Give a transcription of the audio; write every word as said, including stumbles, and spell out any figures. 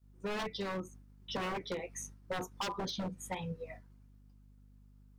Virgil's "Georgics" was published in the same year.